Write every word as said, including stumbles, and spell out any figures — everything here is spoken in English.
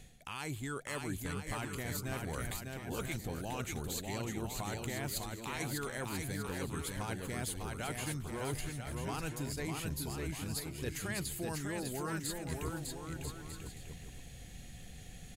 I Hear Everything Podcast Network. Looking to launch or scale your podcast? I Hear Everything delivers podcast production, growth, and monetization solutions that transform your words into